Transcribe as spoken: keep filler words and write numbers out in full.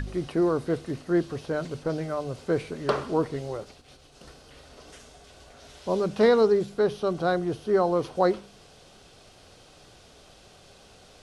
fifty-two or fifty-three percent, depending on the fish that you're working with. On the tail of these fish, sometimes you see all this white